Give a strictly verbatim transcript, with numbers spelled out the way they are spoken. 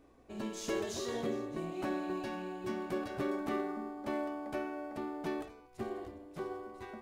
就是你。